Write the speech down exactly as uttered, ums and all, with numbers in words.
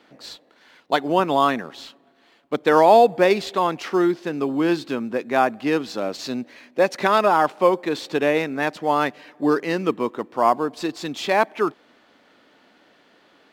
like one-liners. But they're all based on truth and the wisdom that God gives us. And that's kind of our focus today, and that's why we're in the book of Proverbs. It's in chapter